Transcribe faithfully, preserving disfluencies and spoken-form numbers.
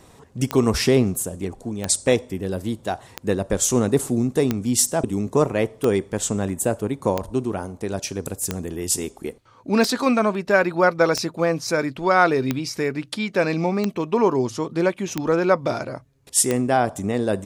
di conoscenza di alcuni aspetti della vita della persona defunta in vista di un corretto e personalizzato ricordo durante la celebrazione delle esequie. Una seconda novità riguarda la sequenza rituale rivista e arricchita nel momento doloroso della chiusura della bara. Si è andati nella